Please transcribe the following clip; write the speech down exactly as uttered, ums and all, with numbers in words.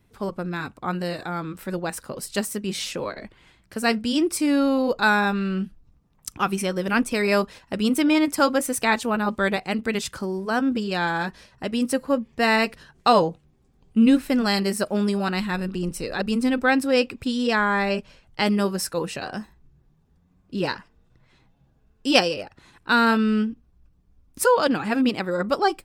pull up a map on the um for the West Coast just to be sure, because I've been to um obviously I live in Ontario. I've been to Manitoba, Saskatchewan, Alberta, and British Columbia. I've been to Quebec. Oh, Newfoundland is the only one I haven't been to. I've been to New Brunswick, P E I, and Nova Scotia. Yeah. Yeah, yeah, yeah. Um, so, uh, no, I haven't been everywhere. But, like,